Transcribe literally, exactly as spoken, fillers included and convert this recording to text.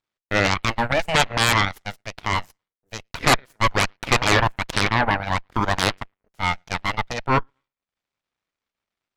Yeah, and the reason it matters is because the kids would like come out of the table when we like threw them out to uh, give them to people.